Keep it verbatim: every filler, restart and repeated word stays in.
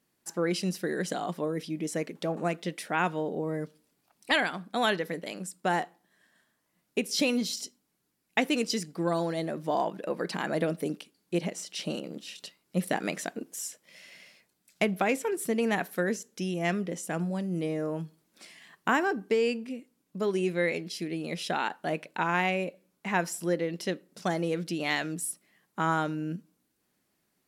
aspirations for yourself, or if you just like don't like to travel, or I don't know, a lot of different things. But it's changed. I think it's just grown and evolved over time. I don't think it has changed, if that makes sense. Advice on sending that first D M to someone new. I'm a big believer in shooting your shot. Like, I have slid into plenty of D Ms. Um,